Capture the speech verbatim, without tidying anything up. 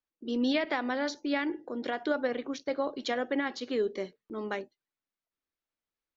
Bi mila eta hamazazpian kontratua berrikusteko itxaropena atxiki dute, nonbait.